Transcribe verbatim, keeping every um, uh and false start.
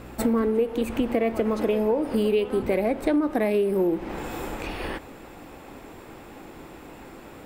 आसमान में किसकी तरह चमक रहे हो? हीरे की तरह चमक रहे हो।